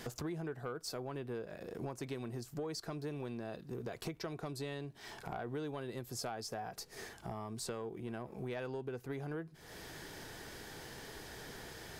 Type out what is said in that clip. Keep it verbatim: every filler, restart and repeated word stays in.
three hundred hertz. I wanted to, uh, once again, when his voice comes in, when that, that kick drum comes in, uh, I really wanted to emphasize that. Um, so, you know, we added a little bit of three hundred.